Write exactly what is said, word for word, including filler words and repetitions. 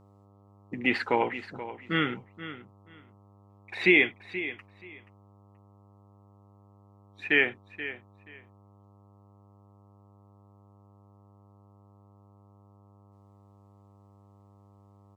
il discorso. Mm. Mm. Sì, sì, sì, sì, sì, sì.